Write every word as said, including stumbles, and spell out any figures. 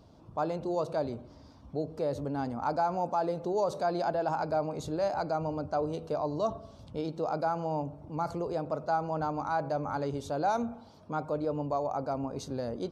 Paling tua sekali. Bukan sebenarnya. Agama paling tua sekali adalah agama Islam, agama mentauhidkan Allah, iaitu agama makhluk yang pertama nama Adam alaihi salam, maka dia membawa agama Islam.